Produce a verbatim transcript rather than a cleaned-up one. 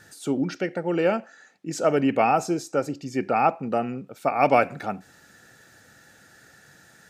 So unspektakulär ist aber die Basis, dass ich diese Daten dann verarbeiten kann.